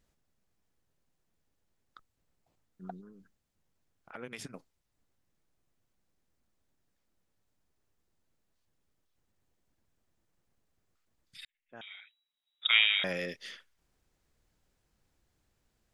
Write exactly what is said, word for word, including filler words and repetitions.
อืมอ่าเรื่องนี้สนุกใช่